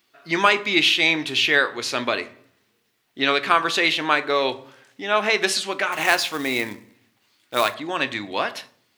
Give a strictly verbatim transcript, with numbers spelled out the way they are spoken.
you might be ashamed to share it with somebody. You know, the conversation might go, you know, hey, this is what God has for me. And they're like, you want to do what?